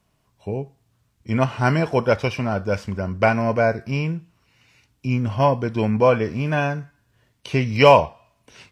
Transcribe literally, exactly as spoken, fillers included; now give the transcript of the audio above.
خب اینا همه قدرتاشون از دست میدن. بنابراین اینها به دنبال اینن که یا